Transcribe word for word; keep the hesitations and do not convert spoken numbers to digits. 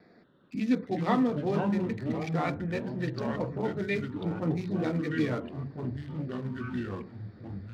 Diese Programme wurden den Mitgliedstaaten letzten Dezember vorgelegt und von diesen dann gewährt.